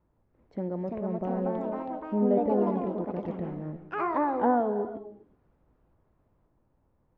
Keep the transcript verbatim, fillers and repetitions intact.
changamoto ambayo humletea mtu kukata tamaa au